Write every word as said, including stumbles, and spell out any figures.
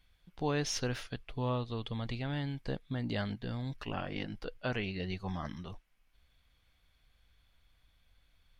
Può essere effettuato automaticamente mediante un client a righe di comando.